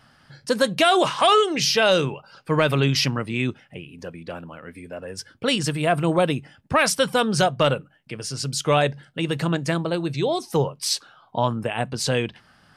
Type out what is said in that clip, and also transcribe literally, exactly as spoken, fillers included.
to the Go Home Show for Revolution Review, A E W Dynamite Review, that is. Please, if you haven't already, press the thumbs up button, give us a subscribe, leave a comment down below with your thoughts on the episode.